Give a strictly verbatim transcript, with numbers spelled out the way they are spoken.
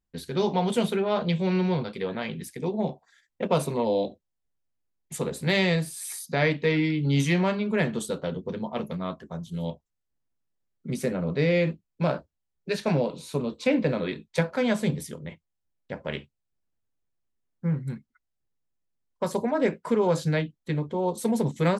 ですけど、まあ、もちろんそれは日本のものだけではないんですけども、やっぱその、そうですね、大体にじゅうまん人ぐらいの都市だったらどこでもあるかなって感じの店なので、まあ、で、しかも、そのチェーン店なので若干安いんですよね。やっぱり。うんうん。まあ、そこまで苦労はしないっていうのと、そもそもフランス